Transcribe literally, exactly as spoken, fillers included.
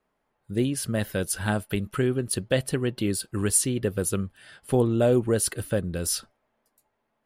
These methods have been proven to better reduce recidivism for low-risk offenders.